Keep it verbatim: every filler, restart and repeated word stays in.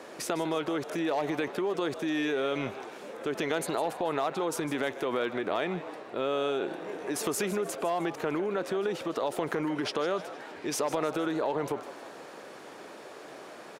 Ich sage mal, durch die Architektur, durch, die, ähm, durch den ganzen Aufbau nahtlos in die Vektorwelt mit ein. Äh, ist für sich nutzbar mit Canoe natürlich, wird auch von Canoe gesteuert, ist aber natürlich auch im Ver